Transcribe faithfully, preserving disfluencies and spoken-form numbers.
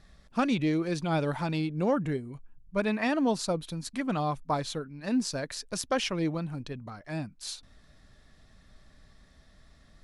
Honeydew is neither honey nor dew, but an animal substance given off by certain insects, especially when hunted by ants.